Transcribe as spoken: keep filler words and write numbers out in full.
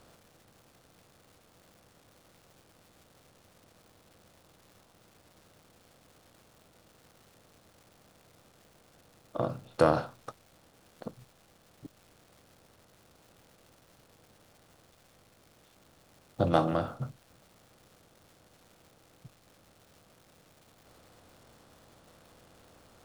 啊，对啊，很忙吗？